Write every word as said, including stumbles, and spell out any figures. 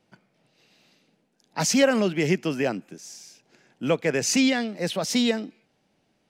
Así eran los viejitos de antes. Lo que decían, eso hacían.